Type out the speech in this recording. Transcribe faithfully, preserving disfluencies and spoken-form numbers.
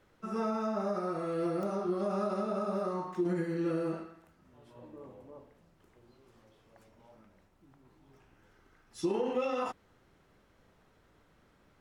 صبح